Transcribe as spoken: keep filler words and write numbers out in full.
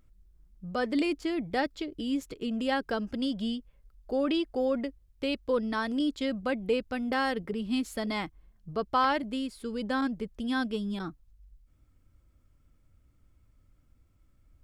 बदले च, Dutch east India company गी कोड़िकोड ते पोन्नानी च बड्डे भंडार गृहें सनै बपार दी सुविधां दित्तियां गेइयां।